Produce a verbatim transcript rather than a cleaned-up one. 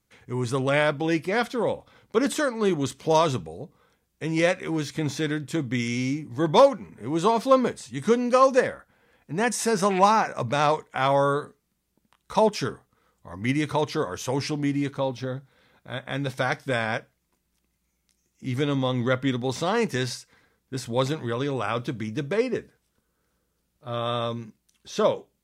It was a lab leak after all, but it certainly was plausible, and yet it was considered to be verboten. It was off limits. You couldn't go there. And that says a lot about our culture, our media culture, our social media culture, and the fact that even among reputable scientists, this wasn't really allowed to be debated. Um, so